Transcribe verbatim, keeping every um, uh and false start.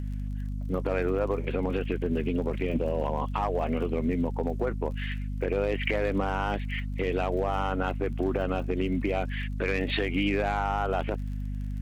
no cabe duda, porque somos el setenta y cinco por ciento agua nosotros mismos como cuerpo, pero es que además el agua nace pura, nace limpia, pero enseguida las